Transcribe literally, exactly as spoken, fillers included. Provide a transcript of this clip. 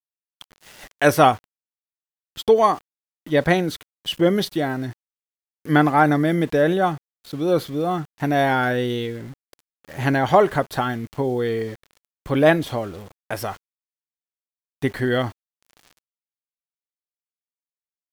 Altså, stor japansk svømmestjerne. Man regner med medaljer, så videre, så videre. Han er, øh, han er holdkaptajn på, øh, på landsholdet. Altså, det kører.